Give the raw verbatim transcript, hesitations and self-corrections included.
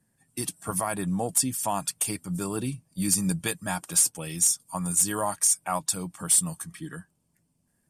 It provided multi-font capability using the bitmap displays on the Xerox Alto personal computer.